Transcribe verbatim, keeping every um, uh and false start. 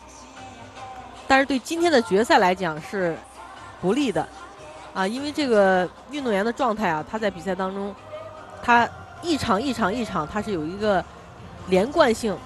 但是对今天的决赛来讲是不利的啊，因为这个运动员的状态啊，他在比赛当中，他一场一场一场，他是有一个连贯性